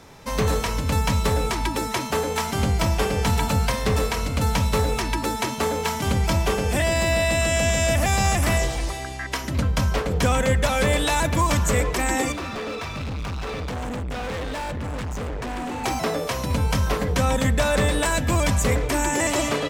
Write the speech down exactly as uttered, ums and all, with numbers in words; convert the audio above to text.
डर डर लागू छे काई डर डर लागू छे काई